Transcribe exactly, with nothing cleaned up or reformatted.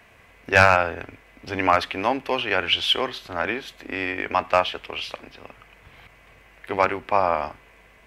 Я занимаюсь кином тоже, я режиссер, сценарист, и монтаж я тоже сам делаю. Говорю по